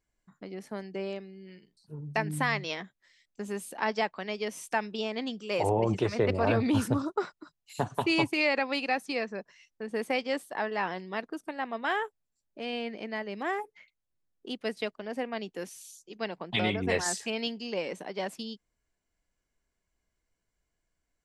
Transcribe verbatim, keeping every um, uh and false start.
Ellos son de mm, Mm. Tanzania. Entonces, allá con ellos también en inglés, Oh, qué precisamente por lo genial. mismo. Sí, sí, era muy gracioso. Entonces, ellos hablaban Marcos con la mamá en, en alemán y pues yo con los hermanitos y bueno, con En todos los demás inglés. en inglés. Allá sí